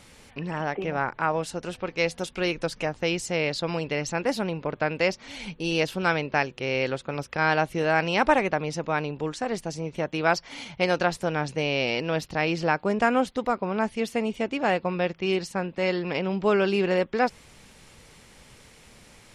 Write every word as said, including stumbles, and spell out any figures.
Nada, sí. Que va, a vosotros, porque estos proyectos que hacéis eh, son muy interesantes, son importantes y es fundamental que los conozca la ciudadanía para que también se puedan impulsar estas iniciativas en otras zonas de nuestra isla. Cuéntanos, Tupa, ¿cómo nació esta iniciativa de convertir Sant Elm en un pueblo libre de plástico?